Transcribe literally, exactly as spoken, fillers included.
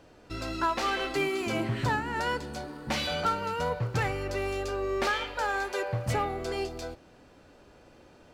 I wanna be hurt. Oh, baby, my mother told me.